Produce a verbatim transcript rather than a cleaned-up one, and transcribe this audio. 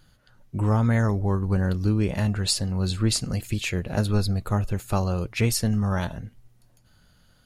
Grammaire Award winner Louis Andriessen was recently featured, as was MacArthur Fellow Jason Moran.